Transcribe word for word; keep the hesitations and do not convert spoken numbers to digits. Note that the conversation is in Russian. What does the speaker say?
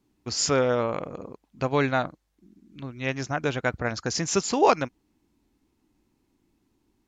с довольно, ну, я не знаю даже, как правильно сказать, сенсационным